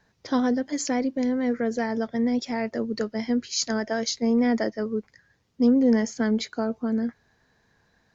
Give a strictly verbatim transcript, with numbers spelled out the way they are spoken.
تا حالا پسری بهم ابراز علاقه نکرده بود و بهم پیشنهاد آشنایی نداده بود. نمیدونستم چی کار کنم.